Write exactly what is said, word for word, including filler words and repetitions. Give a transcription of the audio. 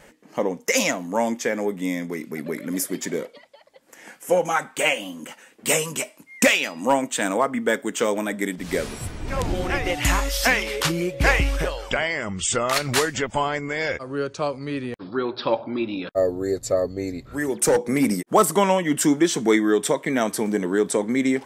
Hold on. Damn, wrong channel again. Wait, wait, wait. Let me switch it up. For my gang. Gang, gang. Damn, wrong channel. I'll be back with y'all when I get it together. Hey, hey, hey. Damn, son. Where'd you find this? A Real Talk Media. Real Talk Media. A Real Talk Media. Real Talk Media. What's going on, YouTube? This your boy, Real Talk. You're now tuned in to Real Talk Media.